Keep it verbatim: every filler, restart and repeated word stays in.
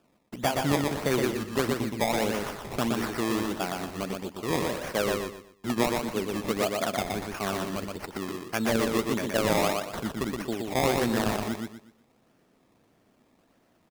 That's not to say that it doesn't involve somebody who about multiple sclerosis. So you want people to figure out about this kind of multiple sclerosis. And there, you know, there are some pretty cool cars in there.